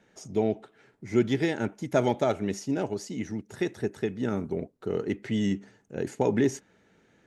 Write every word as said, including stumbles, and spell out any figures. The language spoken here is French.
Donc, je dirais un petit avantage, mais Sinner aussi, il joue très, très, très bien. Donc, euh, et puis, euh, il faut pas oublier